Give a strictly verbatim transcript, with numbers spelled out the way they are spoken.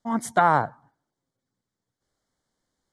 wants that.